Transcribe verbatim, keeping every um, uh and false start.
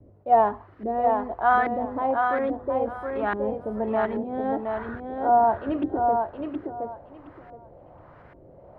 Ya, dan uh, the high princess uh, yang sebenarnya uh, ini bisa uh, ini bisa